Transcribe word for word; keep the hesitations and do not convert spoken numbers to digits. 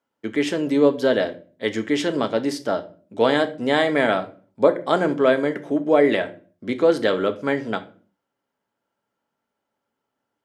Education दिवप जाल्यार, education म्हाका दिसता, गोंयांत न्याय मेळ्ळा, बट अनएम्प्लॉयमेंट खूब वाडल्या, बिकॉज डॅव्हलपमेंट ना.